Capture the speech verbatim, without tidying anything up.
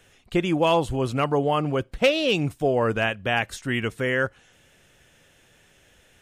Kitty Wells was number one with Paying for That Backstreet Affair.